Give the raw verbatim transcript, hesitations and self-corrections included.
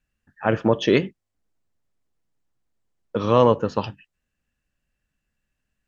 عارف ماتش ايه؟ غلط يا صاحبي.